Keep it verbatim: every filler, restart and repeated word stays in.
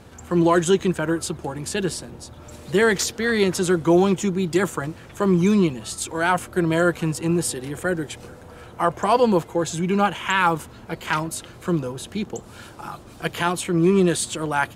from largely Confederate supporting citizens. Their experiences are going to be different from Unionists or African Americans in the city of Fredericksburg. Our problem, of course, is we do not have accounts from those people. Uh, accounts from Unionists are lacking.